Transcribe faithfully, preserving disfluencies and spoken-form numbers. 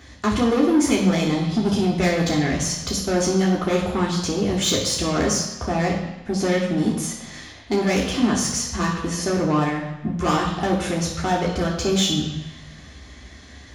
After leaving Saint Helena he became very generous, disposing of a great quantity of ship's stores, claret, preserved meats, and great casks packed with soda water, brought out for his private delectation.